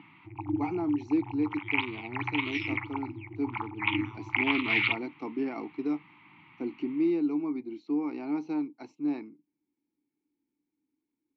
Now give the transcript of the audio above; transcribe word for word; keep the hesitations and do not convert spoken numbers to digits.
واحنا مش زي الكليات التانية، يعني مثلا لو انت هتقارن الطب بالأسنان أو بعلاج طبيعي أو كده، فالكمية اللي هما بيدرسوها يعني مثلا أسنان